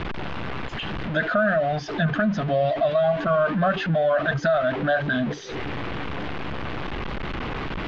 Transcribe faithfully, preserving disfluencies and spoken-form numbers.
The kernels, in principle, allow for much more exotic methods.